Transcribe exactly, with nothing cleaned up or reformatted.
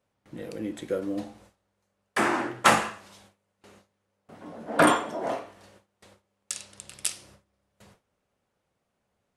Yeah, we need to go more.